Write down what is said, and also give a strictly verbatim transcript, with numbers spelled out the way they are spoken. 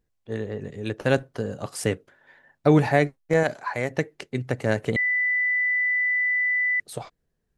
لثلاث اقسام. اول حاجه حياتك انت ك...